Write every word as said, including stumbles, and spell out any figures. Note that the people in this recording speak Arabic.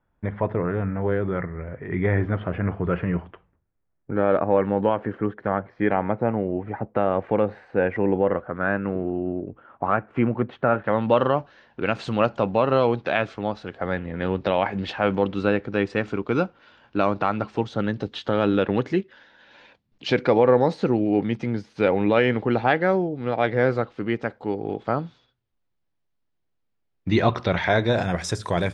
يعني في فترة قليلة ان هو يقدر يجهز نفسه عشان يخوض عشان يخطب. لا لا، هو الموضوع فيه فلوس كتير كتير عامة، وفي حتى فرص شغل بره كمان و... وحاجات فيه ممكن تشتغل كمان بره بنفس المرتب بره وانت قاعد في مصر كمان. يعني وانت لو واحد مش حابب برضه زي كده يسافر وكده، لو انت عندك فرصة ان انت تشتغل ريموتلي شركة بره مصر وميتينجز اونلاين وكل حاجة ومن على جهازك في بيتك، وفاهم. دي اكتر حاجة انا بحسسكوا عليها